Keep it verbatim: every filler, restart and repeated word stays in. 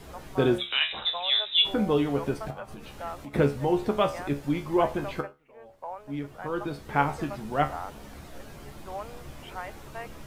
that is familiar with this passage, because most of us, if we grew up in church, we have heard this passage referenced